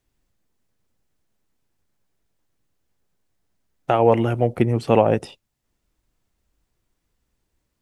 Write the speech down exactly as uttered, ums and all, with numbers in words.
اه والله ممكن يوصلوا عادي.